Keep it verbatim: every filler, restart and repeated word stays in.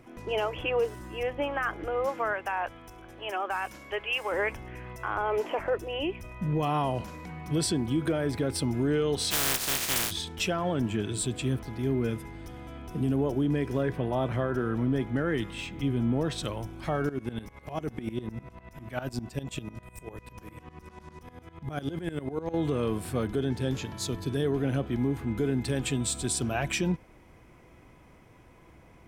you know, he was using that move or that, you know, that the D word um, to hurt me. Wow. Listen, you guys got some real serious challenges that you have to deal with. And you know what? We make life a lot harder, and we make marriage even more so, harder than it ought to be, and, and God's intention for it to be, by living in a world of uh, good intentions. So today we're going to help you move from good intentions to some action.